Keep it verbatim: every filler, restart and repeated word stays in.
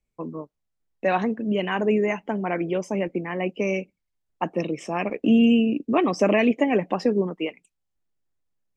cuando te vas a llenar de ideas tan maravillosas y al final hay que aterrizar y, bueno, ser realista en el espacio que uno tiene.